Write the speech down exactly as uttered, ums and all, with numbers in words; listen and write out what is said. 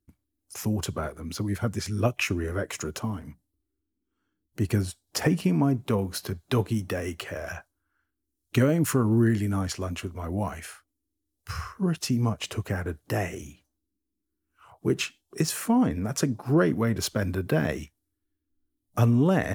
thought about them. So we've had this luxury of extra time. Because taking my dogs to doggy daycare, going for a really nice lunch with my wife, pretty much took out a day. Which is fine. That's a great way to spend a day. Unless